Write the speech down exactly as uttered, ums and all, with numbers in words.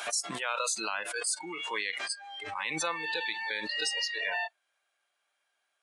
ersten Jahr das Live at School Projekt, gemeinsam mit der Big Band des S W R.